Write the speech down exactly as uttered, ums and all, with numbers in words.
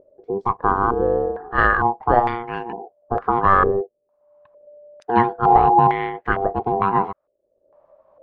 chúng ta có à, ông Phương Phương Phong Lan. Rồi, hôm nay ta vừa cái tiếng này rồi.